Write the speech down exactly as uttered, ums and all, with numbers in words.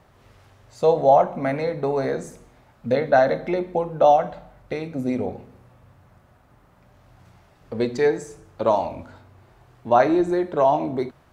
So what many do is they directly put dot, take zero, which is wrong. Why is it wrong?